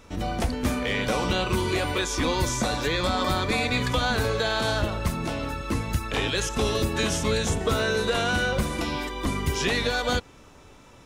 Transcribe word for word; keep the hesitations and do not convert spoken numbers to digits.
Era una rubia preciosa, llevaba minifalda, el escote su espalda llegaba